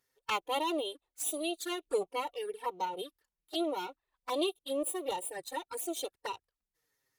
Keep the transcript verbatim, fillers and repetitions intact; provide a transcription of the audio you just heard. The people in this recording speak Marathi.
आकाराने सुईच्या टोका एवढ्या बारीक किंवा अनेक इंच व्यासाच्या असू शकतात.